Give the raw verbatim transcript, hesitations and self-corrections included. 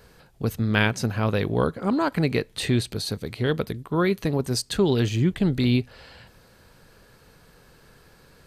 with mats and how they work. I'm not going to get too specific here, but the great thing with this tool is you can be